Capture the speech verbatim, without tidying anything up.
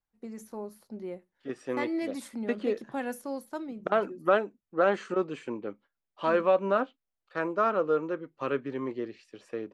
birisi olsun diye. Sen ne Kesinlikle. düşünüyorsun? Peki Peki parası olsa mıydı ben diyorsun? ben ben şunu düşündüm. Hı. Hayvanlar kendi aralarında bir para birimi geliştirseydi.